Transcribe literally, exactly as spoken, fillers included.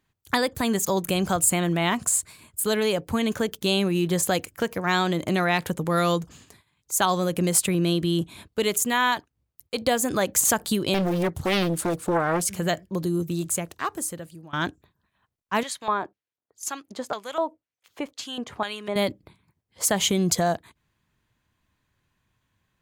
I like playing this old game called Sam and Max. It's literally a point-and-click game where you just, like, click around and interact with the world, solve, like, a mystery maybe. But it's not, it doesn't, like, suck you in when you're playing for, like, four hours because that will do the exact opposite of you want. I just want some, just a little fifteen, twenty-minute session to